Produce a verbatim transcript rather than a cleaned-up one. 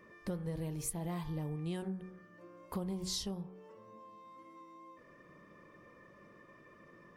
donde realizarás la unión con el yo.